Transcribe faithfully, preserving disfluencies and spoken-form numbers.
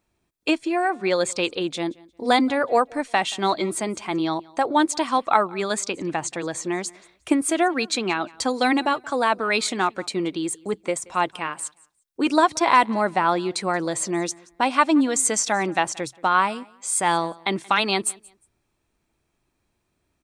If you're a real estate agent, lender, or professional in Centennial that wants to help our real estate investor listeners, consider reaching out to learn about collaboration opportunities with this podcast. We'd love to add more value to our listeners by having you assist our investors buy, sell, and finance